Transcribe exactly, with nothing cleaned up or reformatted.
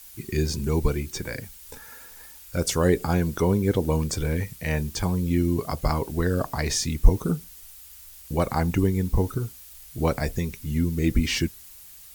is nobody today. That's right, I am going it alone today and telling you about where I see poker, what I'm doing in poker, what I think you maybe should